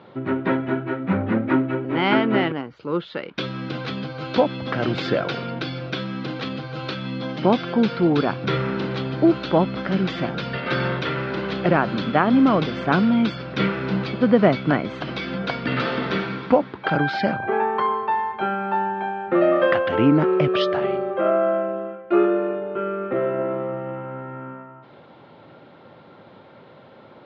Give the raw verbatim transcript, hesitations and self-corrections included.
Ne, ne, ne, slušaj. Pop karusel. Pop kultura u Pop karuselu. Radnim danima od osamnaest do devetnaest. Pop karusel. Katarina Epstein.